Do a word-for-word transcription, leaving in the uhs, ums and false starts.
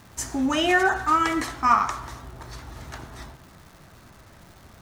square on top.